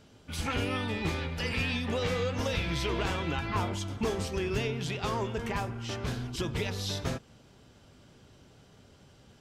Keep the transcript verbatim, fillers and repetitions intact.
They were lazy around the house, mostly lazy on the couch. So guess